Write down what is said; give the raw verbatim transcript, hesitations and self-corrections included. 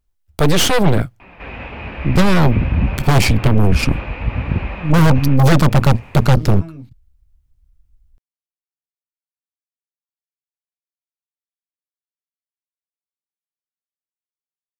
Подешевле? Да, площадь побольше. Ну вот где-то пока, пока так.